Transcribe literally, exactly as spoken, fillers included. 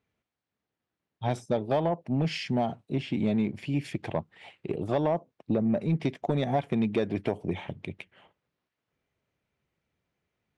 هسا غلط مش مع إشي، يعني في فكرة غلط لما أنت تكوني عارفة إنك قادرة تاخذي حقك.